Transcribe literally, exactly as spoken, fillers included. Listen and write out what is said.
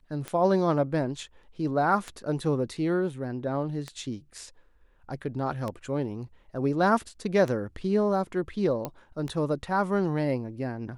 and falling on a bench, he laughed until the tears ran down his cheeks. I could not help joining, and we laughed together, peal after peal, until the tavern rang again.